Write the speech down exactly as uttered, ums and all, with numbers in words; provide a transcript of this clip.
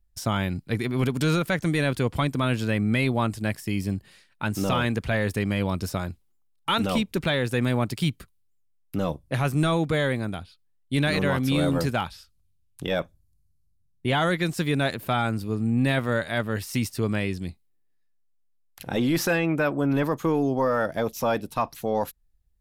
sign? Like, does it affect them being able to appoint the manager they may want next season and no. sign the players they may want to sign? And no. keep the players they may want to keep? No. It has no bearing on that. United None are whatsoever. immune to that. Yeah. The arrogance of United fans will never ever cease to amaze me. Are you saying that when Liverpool were outside the top four